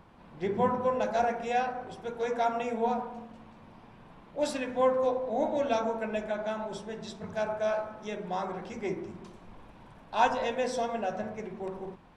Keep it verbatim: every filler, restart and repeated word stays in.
Report को नकारा किया, उस पर कोई काम नहीं हुआ। उस रिपोर्ट को वो लागू करने का काम उसमें जिस प्रकार का ये मांग रखी गई थी, आज एम एस स्वामीनाथन की रिपोर्ट को